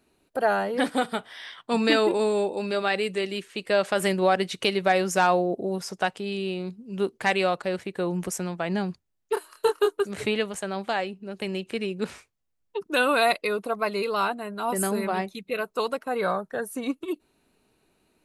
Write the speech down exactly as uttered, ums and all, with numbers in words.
Praia. O meu, o, o meu marido, ele fica fazendo hora de que ele vai usar o, o sotaque do carioca. Eu fico, você não vai, não? Meu filho, você não vai. Não tem nem perigo. Não, é, eu trabalhei lá, né? Você Nossa, não a minha vai. equipe era toda carioca, assim.